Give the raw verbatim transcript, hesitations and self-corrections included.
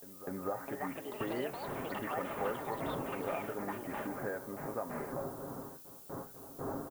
Im Sachgebiet C sind die Kontrollgruppen unter anderem die Flughäfen zusammengefasst.